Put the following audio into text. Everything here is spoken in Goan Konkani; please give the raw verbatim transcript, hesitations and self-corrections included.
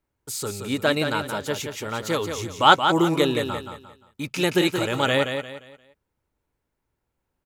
संगीत आनी नाचाच्या शिक्षणाचें अजिबात पडून गेल्लें ना. इतलें तरी खरें मरे.